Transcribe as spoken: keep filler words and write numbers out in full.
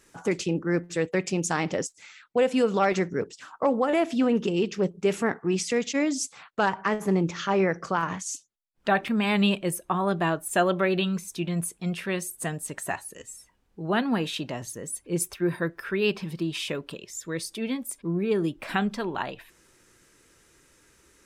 thirteen groups or thirteen scientists? What if you have larger groups? Or what if you engage with different researchers, but as an entire class? Doctor Manny is all about celebrating students' interests and successes. One way she does this is through her Creativity Showcase, where students really come to life.